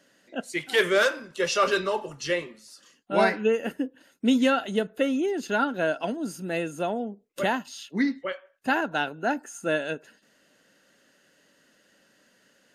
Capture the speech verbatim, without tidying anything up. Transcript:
C'est Kevin qui a changé de nom pour James. Ouais. Euh, mais, mais il, a, il a payé genre euh, onze maisons cash. Oui. Ouais. Tabarnak, c'est...